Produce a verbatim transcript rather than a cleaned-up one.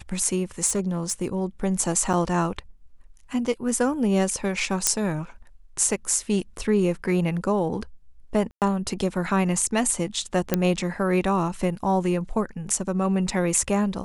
to perceive the signals the old princess held out, and it was only as her chasseur, six feet three of green and gold, bent down to give her highness message that the major hurried off in all the importance of a momentary scandal.